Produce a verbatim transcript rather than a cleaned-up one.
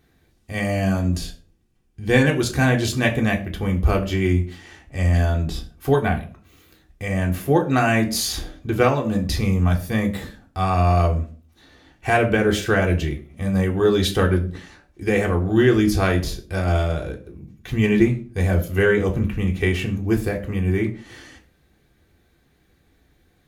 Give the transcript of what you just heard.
And then it was kind of just neck and neck between P U B G and Fortnite. And Fortnite's development team, I think, uh, had a better strategy. And they really started, they have a really tight uh, community. They have very open communication with that community.